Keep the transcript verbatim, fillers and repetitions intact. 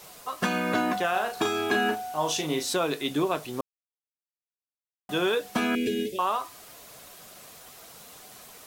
quatre, enchaîner sol et do rapidement. deux, trois,